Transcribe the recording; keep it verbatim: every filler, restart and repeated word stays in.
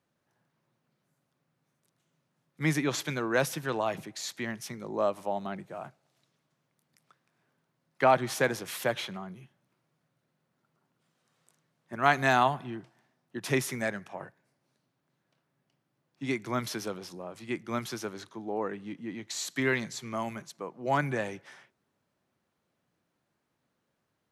It means that you'll spend the rest of your life experiencing the love of Almighty God. God who set his affection on you. And right now, you, you're tasting that in part. You get glimpses of his love. You get glimpses of his glory. You, you experience moments, but one day,